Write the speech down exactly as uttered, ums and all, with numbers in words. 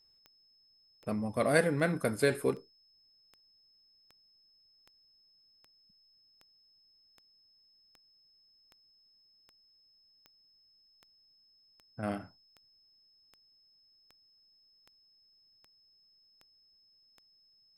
طب ما هو كان ايرون مان كان زي الفل. اه.